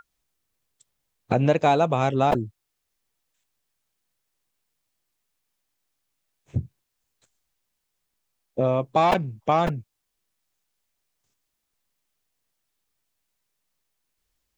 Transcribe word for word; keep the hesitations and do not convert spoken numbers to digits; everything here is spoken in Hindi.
अंदर काला बाहर लाल। अ, पान पान।